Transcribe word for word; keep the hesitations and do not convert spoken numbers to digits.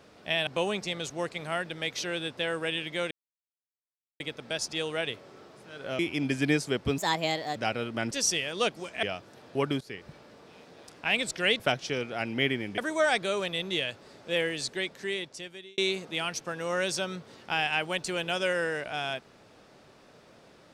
And the Boeing team is working hard to make sure that they're ready to go to get the best deal ready. Uh, indigenous weapons are here uh, that are manufactured. To see it. Look. Yeah. What do you say? I think it's great. Manufactured and made in India. Everywhere I go in India, there's great creativity, the entrepreneurism. I, I went to another uh,